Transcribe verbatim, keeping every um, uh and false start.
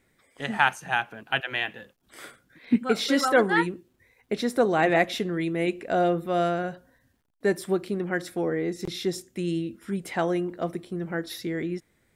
It has to happen. I demand it. What, it's just a re- It's just a live action remake of. Uh, that's what Kingdom Hearts four is. It's just the retelling of the Kingdom Hearts series.